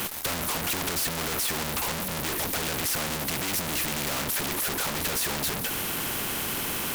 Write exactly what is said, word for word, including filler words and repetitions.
Dann Computersimulationen konnten wir Propeller designen, die wesentlich weniger anfällig für Gravitation sind.